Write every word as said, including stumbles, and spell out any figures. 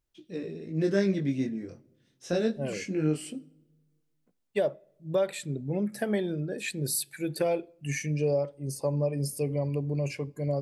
e, neden gibi geliyor. Sen ne Evet. düşünüyorsun? Ya bak şimdi bunun temelinde şimdi spiritüel düşünceler, insanlar Instagram'da buna çok yöneldi.